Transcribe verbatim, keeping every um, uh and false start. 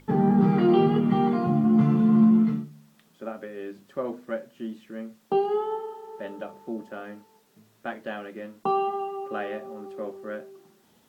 So that bit is twelfth fret G string, bend up full tone, back down again, play it on the twelfth fret,